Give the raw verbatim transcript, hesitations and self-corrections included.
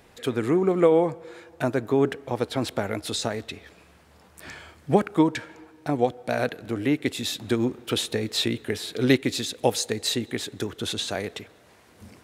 to the rule of law and the good of a transparent society. What good and what bad do leakages do to state secrets, leakages of state secrets do to society?